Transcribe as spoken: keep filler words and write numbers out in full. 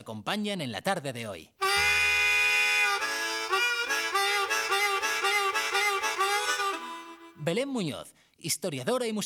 acompañan en la tarde de hoy. Belén Muñoz, historiadora y